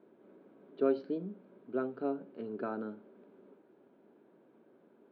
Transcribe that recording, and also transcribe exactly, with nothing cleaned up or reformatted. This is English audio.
Joycelyn Blanca and Garner